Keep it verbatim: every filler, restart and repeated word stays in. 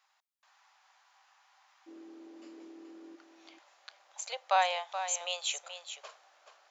слепая сменщик